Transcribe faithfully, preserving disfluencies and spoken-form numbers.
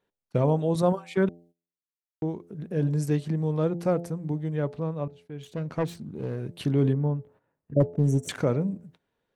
Tamam, o zaman şöyle, bu elinizdeki limonları tartın. Bugün yapılan alışverişten kaç e, kilo limon yaptığınızı çıkarın.